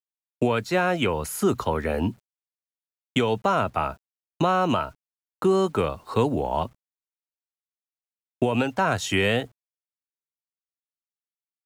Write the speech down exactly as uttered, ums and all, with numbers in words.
我家有四口人，有爸爸、妈妈、哥哥和我。我们大学